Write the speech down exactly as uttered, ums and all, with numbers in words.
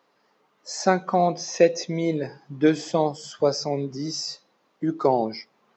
cinquante-sept mille deux cent soixante-dix Uckange